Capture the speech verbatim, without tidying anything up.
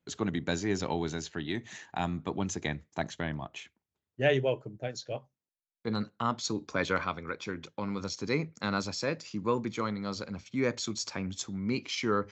it's going to be busy, as it always is for you. Um, but once again, thanks very much. Yeah, you're welcome. Thanks, Scott. Been an absolute pleasure having Richard on with us today. And as I said, he will be joining us in a few episodes' time, so make sure